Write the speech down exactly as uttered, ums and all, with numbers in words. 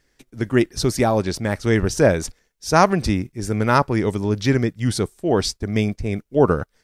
The great sociologist Max Weber says, sovereignty is the monopoly over the legitimate use of force to maintain order,